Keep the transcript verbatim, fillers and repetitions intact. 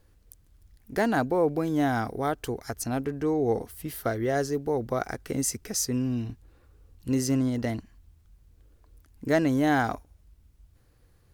Ghana bɔɔlbɔnya a wato atena dodo wɔ FIFA wiase bɔɔlbɔ akansi kɛse no ne zin dan. Ghana nya